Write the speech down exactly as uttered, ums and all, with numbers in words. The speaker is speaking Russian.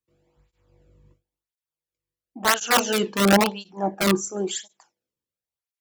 Даже жито не видно там, слышит.